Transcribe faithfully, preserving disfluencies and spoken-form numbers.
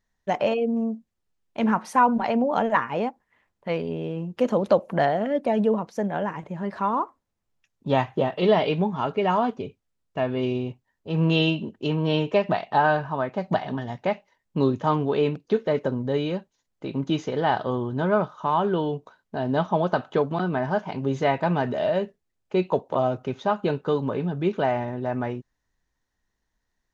là em em học xong mà em muốn ở lại á, thì cái thủ tục để cho du học sinh ở lại thì hơi khó. Dạ dạ, ý là em muốn hỏi cái đó á chị, tại vì em nghe em nghe các bạn ờ, không phải các bạn mà là các người thân của em trước đây từng đi á, thì cũng chia sẻ là ừ nó rất là khó luôn, là nó không có tập trung á, mà hết hạn visa cái mà để cái cục ờ, kiểm soát dân cư Mỹ mà biết là là mày